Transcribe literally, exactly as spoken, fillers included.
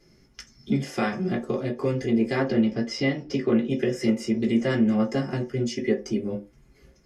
Il farmaco è controindicato nei pazienti con ipersensibilità nota al principio attivo.